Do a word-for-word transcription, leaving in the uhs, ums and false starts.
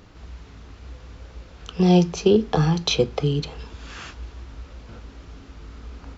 найти а четыре